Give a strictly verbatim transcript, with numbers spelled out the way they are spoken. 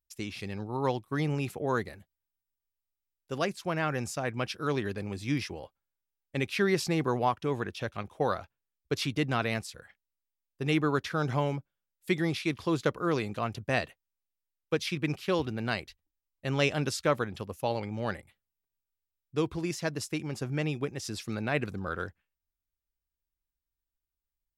station in rural Greenleaf, Oregon. The lights went out inside much earlier than was usual, and a curious neighbor walked over to check on Cora, but she did not answer. The neighbor returned home, figuring she had closed up early and gone to bed. But she'd been killed in the night, and lay undiscovered until the following morning. Though police had the statements of many witnesses from the night of the murder,